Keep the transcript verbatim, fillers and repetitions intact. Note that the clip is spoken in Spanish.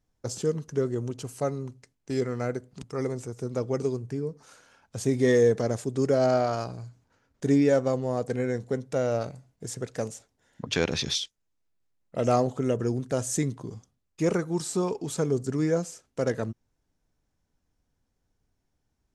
ocasión. Creo que muchos fans debieron haber, probablemente estén de acuerdo contigo. Así que para futuras trivias vamos a tener en cuenta ese percance. Muchas gracias. Ahora vamos con la pregunta cinco. ¿Qué recurso usan los druidas para cambiar?